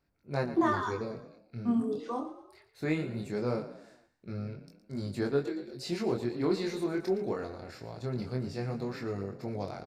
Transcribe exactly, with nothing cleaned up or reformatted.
那你觉那得嗯。嗯，你说。所以你觉得嗯，你觉得这个其实我觉得尤其是作为中国人来说啊，就是你和你先生都是中国来